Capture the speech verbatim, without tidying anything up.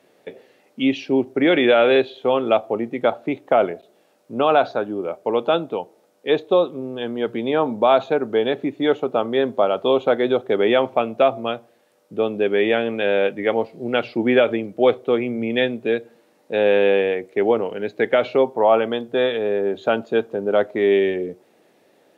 y sus prioridades son las políticas fiscales, no las ayudas. Por lo tanto, esto, en mi opinión, va a ser beneficioso también para todos aquellos que veían fantasmas, donde veían, eh, digamos, unas subidas de impuestos inminentes, eh, que, bueno, en este caso probablemente eh, Sánchez tendrá que,